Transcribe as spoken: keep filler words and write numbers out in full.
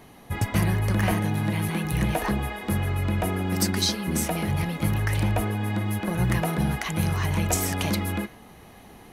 タロットカードの占いによれば、美しい娘は涙に暮れ、愚か者は金を払い続ける。